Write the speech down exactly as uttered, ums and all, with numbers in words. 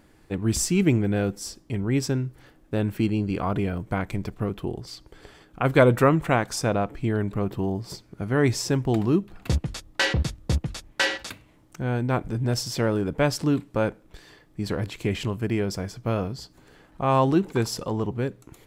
receiving the notes in Reason, then feeding the audio back into Pro Tools. I've got a drum track set up here in Pro Tools, a very simple loop. Uh, not necessarily the best loop, but these are educational videos, I suppose. I'll loop this a little bit